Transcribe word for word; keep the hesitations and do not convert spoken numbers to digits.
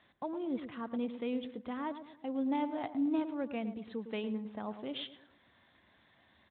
Only this cabin is saved for Dad. I will never, never again be so vain and selfish.